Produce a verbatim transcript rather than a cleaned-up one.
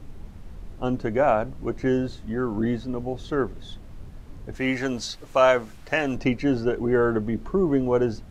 unto God, which is your reasonable service. Ephesians five ten teaches that we are to be proving what is